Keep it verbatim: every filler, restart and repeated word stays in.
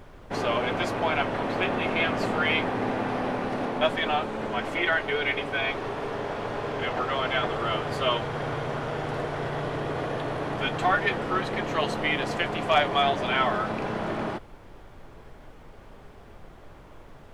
So at this point, I'm completely hands-free. Nothing on, my feet aren't doing anything, and we're going down the road. So the target cruise control speed is fifty-five miles an hour.